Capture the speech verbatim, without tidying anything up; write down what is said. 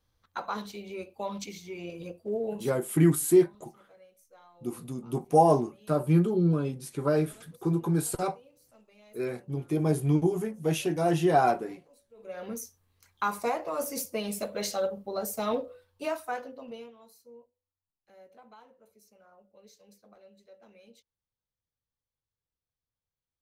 a partir de cortes de recursos. De ar frio seco do, do, do polo, tá vindo um aí, diz que vai, quando começar é, não ter mais nuvem, vai chegar a geada aí. Os programas afetam a assistência prestada à população e afetam também o nosso é, trabalho profissional, quando estamos trabalhando diretamente